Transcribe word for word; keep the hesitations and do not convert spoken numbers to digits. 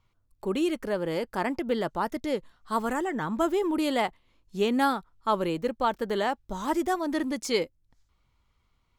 குடியிருக்கிறவரு current பில்ல பாத்துட்டு அவரால நம்பவே முடியல, ஏன்னா அவர் எதிர்பார்த்ததுல பாதி தான் வந்திருந்துச்சு.